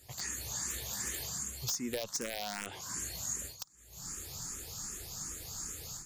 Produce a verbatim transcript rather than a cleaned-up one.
we see that uh,